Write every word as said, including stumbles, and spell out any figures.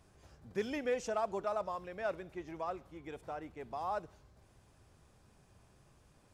दिल्ली में शराब घोटाला मामले में अरविंद केजरीवाल की गिरफ्तारी के बाद